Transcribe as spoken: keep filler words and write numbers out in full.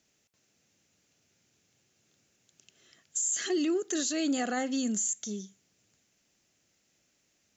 салют женя ровинский